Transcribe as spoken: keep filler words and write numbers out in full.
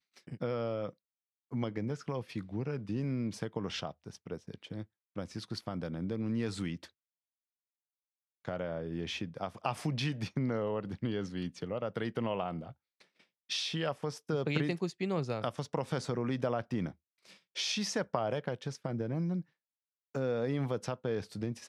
uh, mă gândesc la o figură din secolul șaptesprezece, Franciscus van den Enden, un iezuit, care a ieșit, a, a fugit din ordinul iezuiților, a trăit în Olanda și a fost prieten cu Spinoza. A fost profesorul lui de latină. Și se pare că acest Van den Enden îi învăța pe studenții